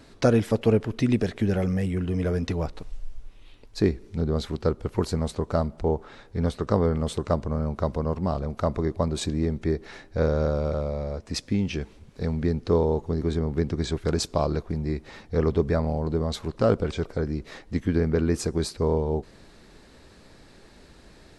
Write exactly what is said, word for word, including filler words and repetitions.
Sfruttare il fattore Putilli per chiudere al meglio il duemilaventiquattro? Sì, noi dobbiamo sfruttare per forza il nostro campo, il nostro campo, il nostro campo non è un campo normale, è un campo che quando si riempie eh, ti spinge, è un vento, come dico sempre, un vento che soffia alle spalle, quindi eh, lo, dobbiamo, lo dobbiamo sfruttare per cercare di, di chiudere in bellezza questo